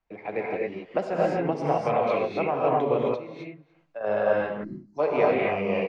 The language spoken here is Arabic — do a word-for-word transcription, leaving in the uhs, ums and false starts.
الحاجات دي مثلا مصنع بناطيل طبعا برضه بناطيل آه يعني